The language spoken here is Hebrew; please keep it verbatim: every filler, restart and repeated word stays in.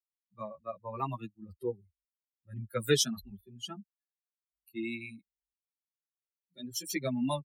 בעולם הרגולטורי, ואני מקווה שאנחנו הולכים לשם, כי אני חושב שגם אמרת